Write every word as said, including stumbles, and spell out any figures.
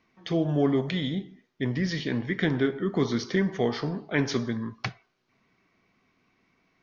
Entomologie in die sich entwickelnde Ökosystemforschung einzubinden.